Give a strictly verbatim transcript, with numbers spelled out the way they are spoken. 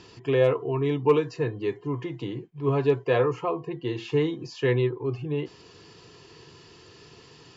Claire O'Neill বলেছেন যে ত্রুটিটি দুই হাজার তেরো সাল থেকে সেই শ্রেণীর অধীনে